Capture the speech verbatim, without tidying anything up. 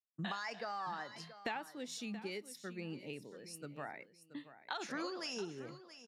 My God. That's what she gets for being ableist, the bride. Oh, truly. Totally.